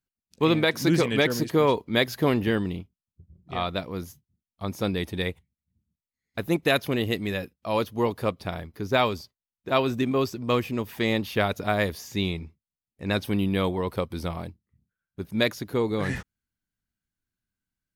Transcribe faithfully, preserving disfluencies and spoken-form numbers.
Well, the Mexico, Mexico, Mexico, and Germany. Yeah. Uh, that was on Sunday today. I think that's when it hit me that oh, it's World Cup time, because that was that was the most emotional fan shots I have seen, and that's when you know World Cup is on. With Mexico going